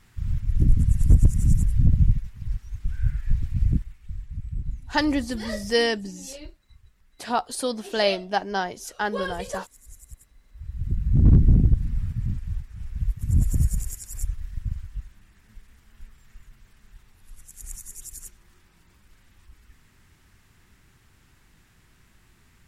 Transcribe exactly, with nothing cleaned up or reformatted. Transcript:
Hundreds of Zerbs t- saw the flame that night and the night after.